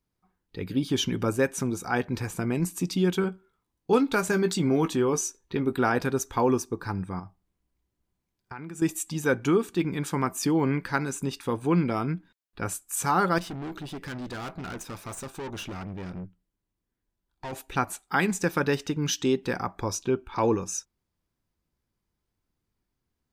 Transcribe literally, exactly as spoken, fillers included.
der griechischen Übersetzung des Alten Testaments zitierte, und dass er mit Timotheus, dem Begleiter des Paulus, bekannt war. Angesichts dieser dürftigen Informationen kann es nicht verwundern, dass zahlreiche mögliche Kandidaten als Verfasser vorgeschlagen werden. Auf Platz eins der Verdächtigen steht der Apostel Paulus.